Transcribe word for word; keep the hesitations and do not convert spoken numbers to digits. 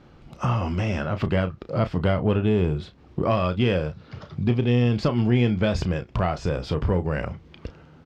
Oh man, I forgot. I forgot what it is. Uh, yeah, dividend, something reinvestment process or program.